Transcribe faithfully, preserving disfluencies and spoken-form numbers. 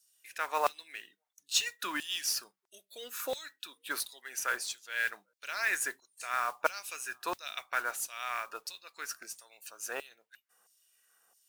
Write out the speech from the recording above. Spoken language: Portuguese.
que estava lá no meio. Dito isso, o conforto que os comensais tiveram para executar, para fazer toda a palhaçada, toda a coisa que eles estavam fazendo,